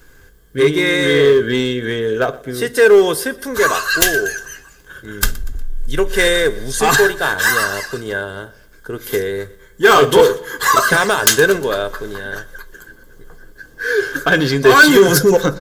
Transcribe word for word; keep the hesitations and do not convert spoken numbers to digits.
되게 we, we love you. 실제로 슬픈 게 맞고 음, 이렇게 웃을거리가 아. 아니야 포니야. 그렇게 야 너 그렇게 하면 안 되는 거야 포니야. 아니 근데 아니, 지금 웃은 거